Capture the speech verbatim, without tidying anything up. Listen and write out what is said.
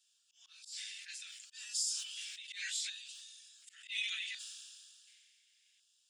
As a best, you can say, for anybody.